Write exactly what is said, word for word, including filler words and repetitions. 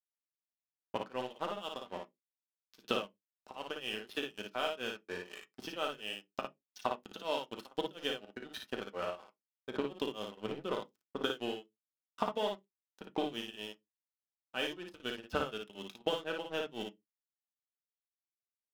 막 그런 거 하다가 막 진짜 밤에 열 시에 이제 자야 되는데 그 시간에 딱 잠 붙여갖고 잠 못 자게 하고 교육시키는 거야. 근데 그것도 난 너무 힘들어. 근데 뭐 한 번 듣고 이제 알고 있으면 괜찮은데 또 뭐 두 번, 세 번 해도